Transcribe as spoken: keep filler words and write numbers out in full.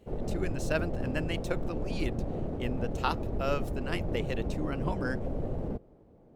two in the seventh, and then they took the lead in the top of the ninth. They hit a two-run homer